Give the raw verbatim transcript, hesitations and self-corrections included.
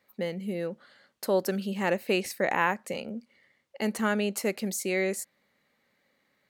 who told him he had a face for acting, and Tommy took him seriously.